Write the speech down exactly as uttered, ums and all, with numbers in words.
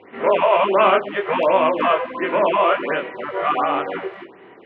Голос и голос его не слыхать.